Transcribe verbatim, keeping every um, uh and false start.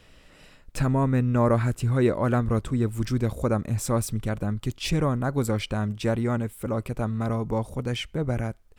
تمام ناراحتی های عالم را توی وجود خودم احساس می کردم که چرا نگذاشتم جریان فلاکتم مرا با خودش ببرد.